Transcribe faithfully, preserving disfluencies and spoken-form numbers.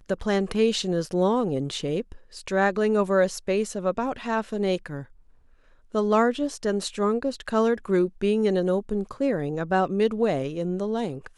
The plantation is long in shape, straggling over a space of about half an acre, the largest and strongest colored group being in an open clearing about midway in the length.